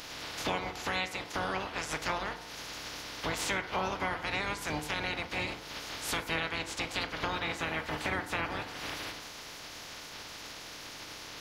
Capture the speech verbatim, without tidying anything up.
Some crazy furl is the color. We shoot all of our videos in ten eighty p, so if you have H D capabilities on your computer or tablet,